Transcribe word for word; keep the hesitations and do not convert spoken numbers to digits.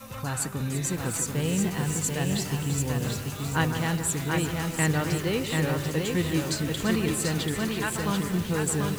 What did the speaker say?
Classical music of Spain and the Spanish-speaking world. I'm Candice Agri, and on today's show, a tribute to twentieth century Catalan composer